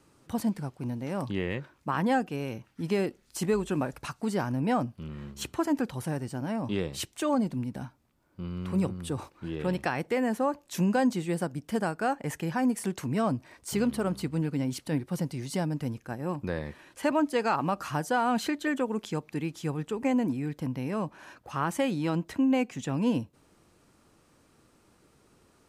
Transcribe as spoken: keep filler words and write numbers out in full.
퍼센트 갖고 있는데요. 예. 만약에 이게 지배구조를 막 이렇게 바꾸지 않으면 음. 십 퍼센트를 더 사야 되잖아요. 예. 십조 원이 듭니다. 음. 돈이 없죠. 예. 그러니까 아예 떼내서 중간 지주회사 밑에다가 에스케이하이닉스를 두면 지금처럼 음. 지분율 그냥 이십 점 일 퍼센트 유지하면 되니까요. 네. 세 번째가 아마 가장 실질적으로 기업들이 기업을 쪼개는 이유일 텐데요. 과세 이연 특례 규정이